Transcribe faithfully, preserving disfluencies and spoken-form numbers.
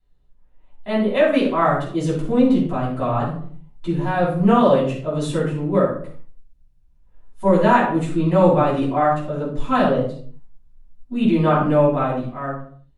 And every art is appointed by God to have knowledge of a certain work. For that which we know by the art of the pilot, we do not know by the art